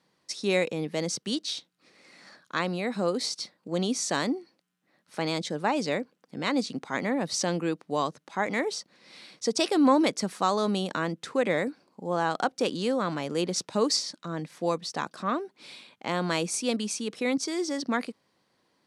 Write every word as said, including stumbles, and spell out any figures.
here in Venice Beach. I'm your host, Winnie Sun, financial advisor and managing partner of Sun Group Wealth Partners. So take a moment to follow me on Twitter, where I'll update you on my latest posts on Forbes dot com and my C N B C appearances as market